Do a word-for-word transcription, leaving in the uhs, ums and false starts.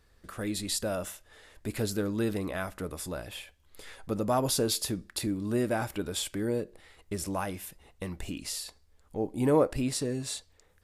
crazy stuff because they're living after the flesh. But the Bible says to, to live after the Spirit is life and peace. Well, you know what peace is?